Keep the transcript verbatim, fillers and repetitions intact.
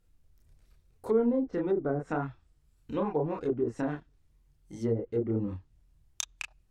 Koro ne ntɛmɛ baasa no mbɔ ho aduasa yɛ aduonu.